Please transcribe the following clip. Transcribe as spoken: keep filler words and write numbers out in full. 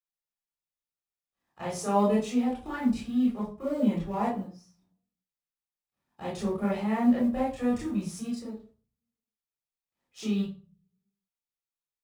I saw that she had fine teeth of brilliant whiteness. I took her hand and begged her to be seated. She